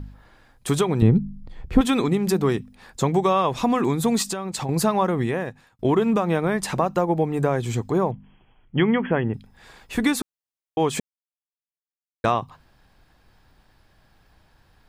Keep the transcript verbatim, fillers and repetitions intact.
조정우님, 표준 운임제 도입. 정부가 화물 운송시장 정상화를 위해 옳은 방향을 잡았다고 봅니다 해주셨고요. 육육사이님, 휴게소